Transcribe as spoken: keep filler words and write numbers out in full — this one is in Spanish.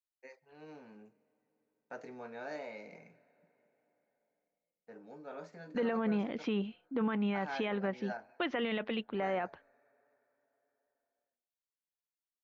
Es un patrimonio de, del mundo, algo así, no, De no la recuerdo humanidad, exactamente. sí, de humanidad, Ajá, sí, de la algo así. humanidad. Pues salió en la película de Bueno, App.